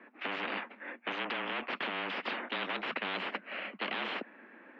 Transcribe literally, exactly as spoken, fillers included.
Wir sind, wir sind der Rotzcast. Der Rotzcast. Der erste.